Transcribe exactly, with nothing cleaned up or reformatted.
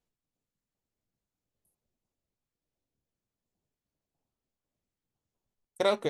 Creo que